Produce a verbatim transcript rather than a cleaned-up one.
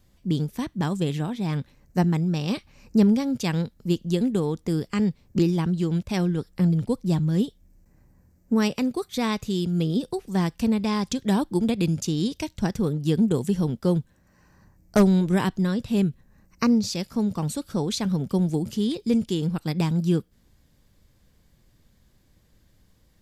biện pháp bảo vệ rõ ràng và mạnh mẽ nhằm ngăn chặn việc dẫn độ từ Anh bị lạm dụng theo luật an ninh quốc gia mới. Ngoài Anh Quốc ra thì Mỹ, Úc và Canada trước đó cũng đã đình chỉ các thỏa thuận dẫn độ với Hồng Kông. Ông Raab nói thêm, Anh sẽ không còn xuất khẩu sang Hồng Kông vũ khí, linh kiện hoặc là đạn dược.